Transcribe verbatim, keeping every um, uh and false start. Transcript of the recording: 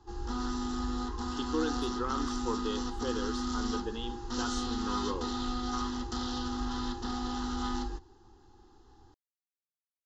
He currently drums for the Feathers under the name Dustin Monroe.